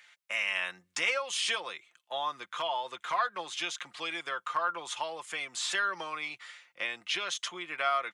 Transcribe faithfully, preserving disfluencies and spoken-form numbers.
and Dale Schilly on the call. The Cardinals just completed their Cardinals Hall of Fame ceremony and just tweeted out a